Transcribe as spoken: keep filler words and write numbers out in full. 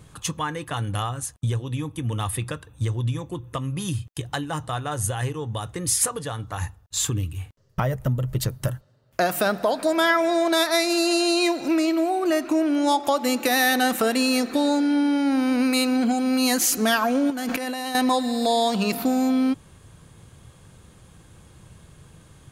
छुपाने का अंदाज, यहूदियों की मुनाफिकत, यहूदियों को तंबीह कि अल्लाह ताला ज़ाहिर व बातिन सब जानता है, सुनेंगे। आयत नंबर पचहत्तर। अफ़तत्मऊन अन युमिनू लकुम वक़द कान फ़रीक़ुम मिनहुम यस्मऊन कलाम अल्लाह